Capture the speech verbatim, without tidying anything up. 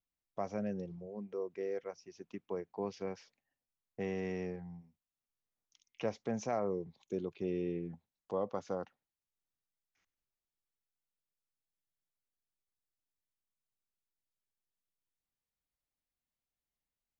pasan en el mundo, guerras y ese tipo de cosas. Eh, ¿Qué has pensado de lo que pueda pasar?